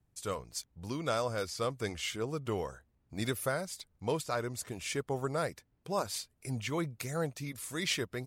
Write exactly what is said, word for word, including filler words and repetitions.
Stones, Blue Nile has something she'll adore. Need it fast? Most items can ship overnight. Plus, enjoy guaranteed free shipping